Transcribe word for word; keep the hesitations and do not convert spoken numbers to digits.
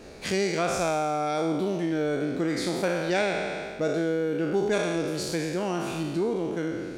créé grâce à, au don d'une collection familiale bah de, de beau-père de notre vice-président, hein, Philippe Dault. Donc, euh,